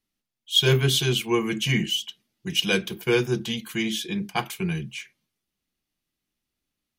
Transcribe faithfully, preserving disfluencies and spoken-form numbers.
Services were reduced, which led to further decrease in patronage.